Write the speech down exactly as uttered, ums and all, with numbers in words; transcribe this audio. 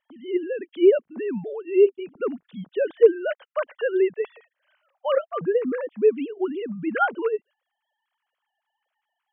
ये लड़के अपने मोजे एकदम कीचड़ से लथपथ कर लेते हैं और अगले मैच में भी उन्हें बिना धोए